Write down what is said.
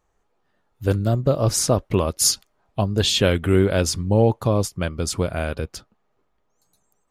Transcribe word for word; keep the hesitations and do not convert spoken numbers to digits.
The number of subplots on the show grew as more cast members were added.